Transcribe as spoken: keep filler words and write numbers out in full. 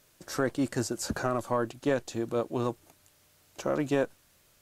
tricky because it's kind of hard to get to, but we'll try to get